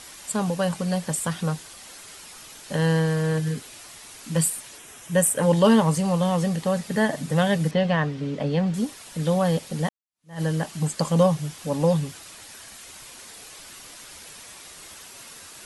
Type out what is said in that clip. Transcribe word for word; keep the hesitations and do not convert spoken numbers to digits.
صعب بابا ياخدنا يفسحنا. أه بس بس والله العظيم والله العظيم بتقعد كده دماغك بترجع للأيام دي، اللي هو لا لا لا لا مفتقداها والله.